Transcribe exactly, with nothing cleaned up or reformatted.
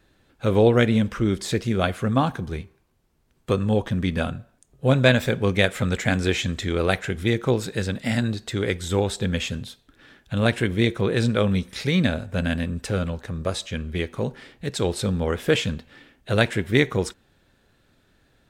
have already improved city life remarkably, but more can be done. One benefit we'll get from the transition to electric vehicles is an end to exhaust emissions. An electric vehicle isn't only cleaner than an internal combustion vehicle, it's also more efficient. Electric vehicles